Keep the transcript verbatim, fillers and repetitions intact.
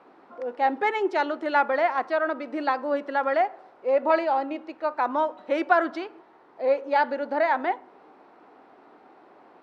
campaigning चलुला बेले आचरण विधि लागू होता बेले एभली अनैतिक काम हो पारुची या विरुद्ध रे आमे